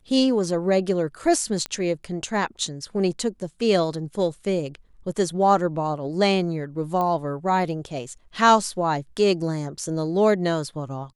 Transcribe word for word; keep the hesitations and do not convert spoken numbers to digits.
He was a regular Christmas tree of contraptions when he took the field in full fig, with his water bottle, lanyard, revolver, writing case, housewife, gig lamps, and the Lord knows what all.